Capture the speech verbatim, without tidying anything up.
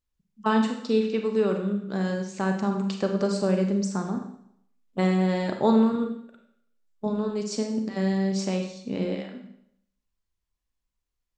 Ben çok keyifli buluyorum. Eee, zaten bu kitabı da söyledim sana. Eee, onun onun için eee, şey eee,